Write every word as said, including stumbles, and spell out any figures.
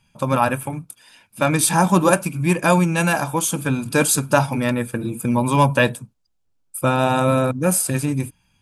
طبعا عارفهم. فمش هاخد وقت كبير قوي ان انا اخش في الترس بتاعهم، يعني في ال- في المنظومه بتاعتهم. فبس يا سيدي.